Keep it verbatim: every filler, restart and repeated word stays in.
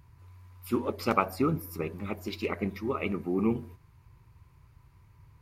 Zu Observationszwecken hat sich die Agentur eine Wohnung